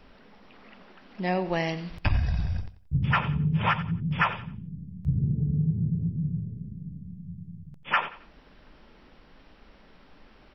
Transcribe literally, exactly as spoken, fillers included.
Know when.